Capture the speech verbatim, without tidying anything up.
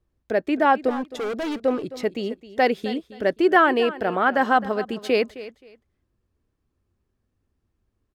प्रतिदातुं चोदयितुम् इच्छति तर्हि प्रतिदाने प्रमादः भवति चेत्